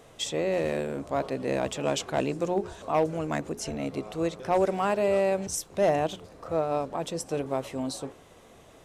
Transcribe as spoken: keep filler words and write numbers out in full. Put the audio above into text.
Și poate de același calibru, au mult mai puține edituri. Ca urmare, sper că acest târg va fi un succes.